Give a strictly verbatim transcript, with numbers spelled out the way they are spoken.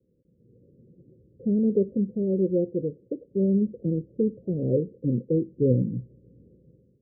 Canada compiled a record of six wins and two ties in eight games.